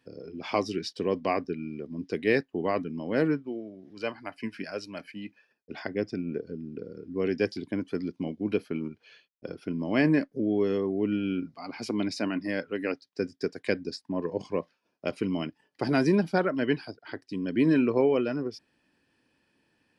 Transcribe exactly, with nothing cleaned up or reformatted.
لحظر استيراد بعض المنتجات وبعض الموارد، وزي ما احنا عارفين في أزمة في الحاجات الواردات اللي كانت فضلت موجودة في في الموانئ، وعلى حسب ما نسمع ان هي رجعت ابتدت تتكدس مرة أخرى في الموانئ. فاحنا عايزين نفرق ما بين حاجتين، ما بين اللي هو اللي انا بس